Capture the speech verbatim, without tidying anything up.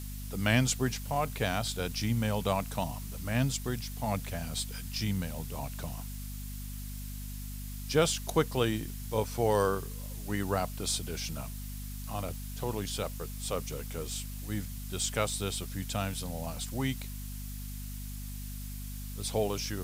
the Mansbridge Podcast at gmail dot com. The Mansbridge Podcast at gmail dot com. Just quickly before we wrap this edition up, on a totally separate subject, because we've discussed this a few times in the last week, this whole issue